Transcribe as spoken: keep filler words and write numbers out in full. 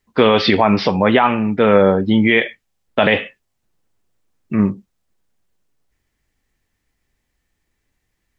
哥喜欢什么样的音乐的嘞？嗯